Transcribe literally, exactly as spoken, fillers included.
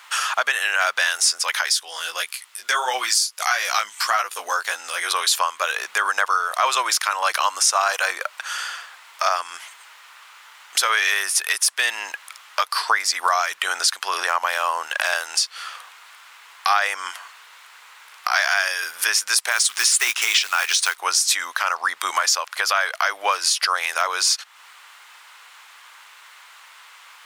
I've been in and out of bands since like high school, and like there were always I I'm proud of the work, and like it was always fun, but it, there were never I was always kind of like on the side. I um so it's it's been a crazy ride doing this completely on my own, and I'm I, I this this past this staycation that I just took was to kind of reboot myself, because I I was drained. I was